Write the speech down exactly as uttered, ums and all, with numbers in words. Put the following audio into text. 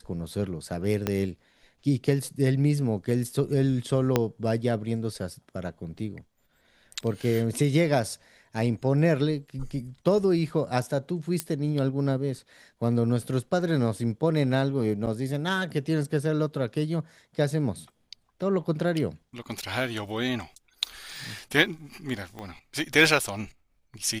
conocerlo, saber de él, y que él, él mismo, que él, so- él solo vaya abriéndose as- para contigo. Porque si llegas a imponerle, que- que todo hijo, hasta tú fuiste niño alguna vez, cuando nuestros padres nos imponen algo y nos dicen, ah, que tienes que hacer el otro, aquello, ¿qué hacemos? Todo lo contrario. Lo contrario, bueno. Tien- mira, bueno, sí, tienes razón. Y sí,